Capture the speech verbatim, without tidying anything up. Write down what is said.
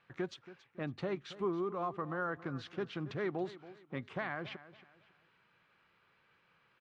and takes food off Americans' kitchen tables and cash